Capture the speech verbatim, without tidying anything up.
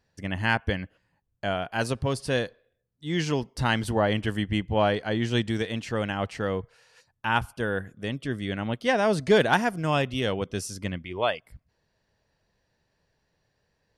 going to happen. Uh, as opposed to usual times where I interview people, I, I usually do the intro and outro after the interview. And I'm like, yeah, that was good. I have no idea what this is going to be like.